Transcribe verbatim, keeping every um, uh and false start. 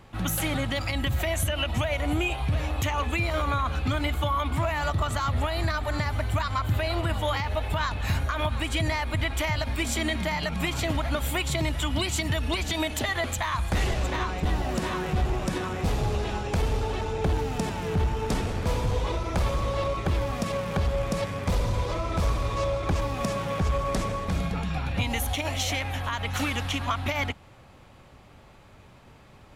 City, them in defense celebrating me. Tell Rihanna, no need for umbrella, cause I rain, I will never drop. My fame will forever pop. I'm a visionary with the television and television with no friction, intuition, the wishing me to the top. To the top. In this kingship, I decree to keep my pedigree.